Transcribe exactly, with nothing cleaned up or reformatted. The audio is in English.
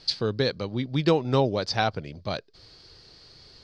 for a bit, but we, we don't know what's happening. But